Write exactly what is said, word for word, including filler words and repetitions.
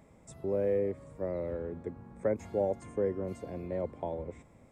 Display for the French Waltz fragrance and nail polish.